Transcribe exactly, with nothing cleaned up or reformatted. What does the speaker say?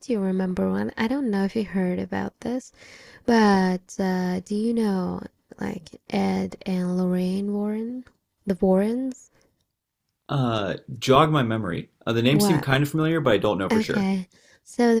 Do you remember one? I don't know if you heard about this, but uh, do you know like Ed and Lorraine Warren, the Warrens? Uh, jog my memory. Uh, the names seem What? kind of familiar, but I don't know for sure. Okay. So